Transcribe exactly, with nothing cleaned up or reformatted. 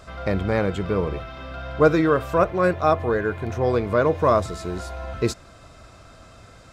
and manageability. Whether you're a frontline operator controlling vital processes,